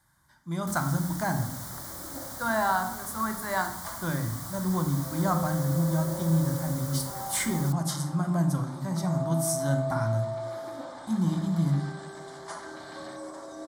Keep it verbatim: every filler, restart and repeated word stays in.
没有掌声不干的。对啊，有时候会这样。对，那如果你不要把你的目标定义的太明确的话，其实慢慢走，你看像很多职人打人，一年一年